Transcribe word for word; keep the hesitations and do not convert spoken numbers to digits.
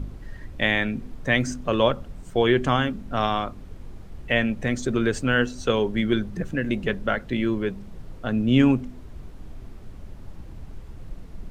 And thanks a lot for your time. Uh, and thanks to the listeners. So we will definitely get back to you with a new